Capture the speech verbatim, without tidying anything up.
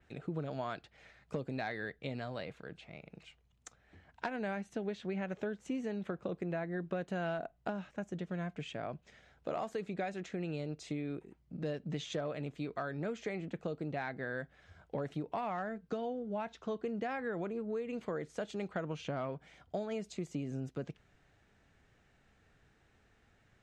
Who wouldn't want Cloak and Dagger in L A for a change? I don't know. I still wish we had a third season for Cloak and Dagger, but uh, uh, that's a different after show. But also, if you guys are tuning in to the, the show, and if you are no stranger to Cloak and Dagger, or if you are, go watch Cloak and Dagger. What are you waiting for? It's such an incredible show. Only has two seasons, but the